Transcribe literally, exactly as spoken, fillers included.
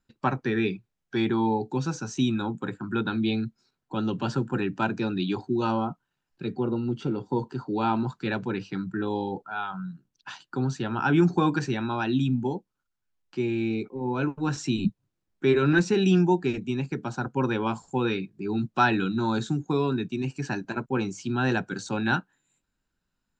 es parte de, pero cosas así, ¿no? Por ejemplo, también cuando paso por el parque donde yo jugaba, recuerdo mucho los juegos que jugábamos, que era, por ejemplo, am, ay, ¿cómo se llama? Había un juego que se llamaba Limbo, que, o algo así, pero no es el limbo que tienes que pasar por debajo de, de un palo, no, es un juego donde tienes que saltar por encima de la persona